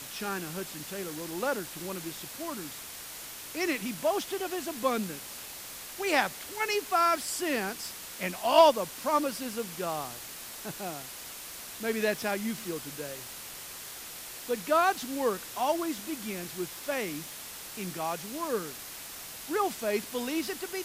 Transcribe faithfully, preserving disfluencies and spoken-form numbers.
in China, Hudson Taylor wrote a letter to one of his supporters. In it, he boasted of his abundance. We have twenty-five cents and all the promises of God. Maybe that's how you feel today. But God's work always begins with faith in God's Word. Real faith believes it to be